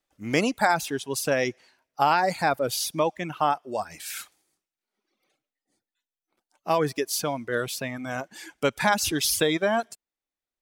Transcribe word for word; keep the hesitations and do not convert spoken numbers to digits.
Many pastors will say, I have a smoking hot wife. I always get so embarrassed saying that, but pastors say that.